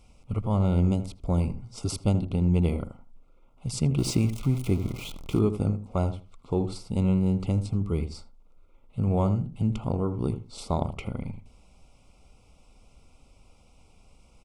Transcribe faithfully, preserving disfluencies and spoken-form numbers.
but upon an immense plane, suspended in midair, I seemed to see three figures, two of them clasped close in an intense embrace, and one intolerably solitary.